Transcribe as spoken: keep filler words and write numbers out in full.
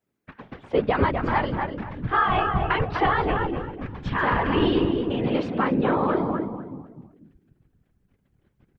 Se llama Charlie. Hi, I'm Charlie. Charlie en el español.